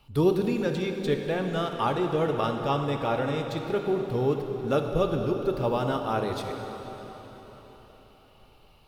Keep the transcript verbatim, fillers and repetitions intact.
ધોધની નજીક ચેકડેમના આડેધડ બાંધકામને કારણે ચિત્રકૂટ ધોધ લગભગ લુપ્ત થવાના આરે છે.